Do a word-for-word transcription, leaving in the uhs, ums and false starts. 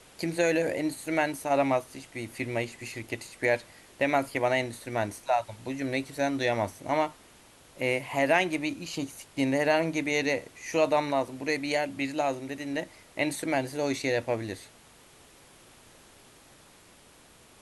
Kimse öyle endüstri mühendisi aramaz. Hiçbir firma, hiçbir şirket, hiçbir yer demez ki bana endüstri mühendisi lazım. Bu cümleyi kimseden duyamazsın. Ama e, herhangi bir iş eksikliğinde, herhangi bir yere şu adam lazım, buraya bir yer biri lazım dediğinde endüstri mühendisi de o işi yapabilir.